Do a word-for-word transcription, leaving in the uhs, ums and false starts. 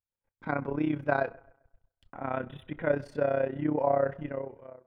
kind of believe that uh, just because uh, you are, you know, uh,